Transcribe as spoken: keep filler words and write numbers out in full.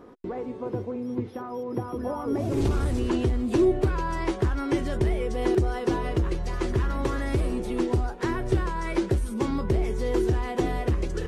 Ready for the queen, we shout out loud. Oh, I'm making money and you cry. I don't need your baby boy vibe. I don't wanna hate you or I try. This is for my bitches, right?